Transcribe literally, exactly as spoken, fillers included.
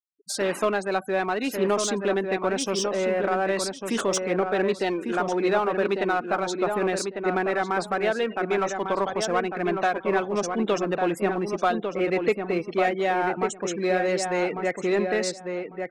eh, zonas de la Ciudad de Madrid y no simplemente con esos eh, radares fijos que no permiten la movilidad o no permiten adaptar las situaciones de manera más variable. También los fotorrojos se van a incrementar en algunos puntos donde Policía Municipal eh, detecte que haya más posibilidades de, de accidentes.